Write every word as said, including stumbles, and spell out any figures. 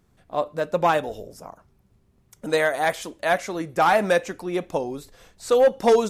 uh, that the Bible holds are. And they are actually, actually diametrically opposed, so opposed